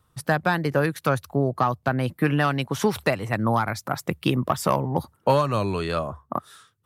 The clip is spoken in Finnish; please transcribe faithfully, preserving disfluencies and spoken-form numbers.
Jos tämä bändit on yksitoista kuukautta, niin kyllä ne on niinku suhteellisen nuoresta asti kimpas ollut. On ollut, joo.